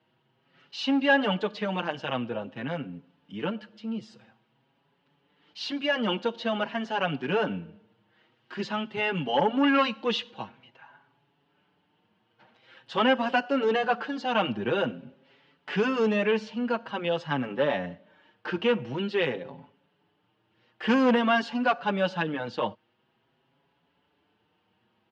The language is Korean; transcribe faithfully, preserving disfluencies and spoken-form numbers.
신비한 영적 체험을 한 사람들한테는 이런 특징이 있어요. 신비한 영적 체험을 한 사람들은 그 상태에 머물러 있고 싶어 합니다. 전에 받았던 은혜가 큰 사람들은 그 은혜를 생각하며 사는데 그게 문제예요. 그 은혜만 생각하며 살면서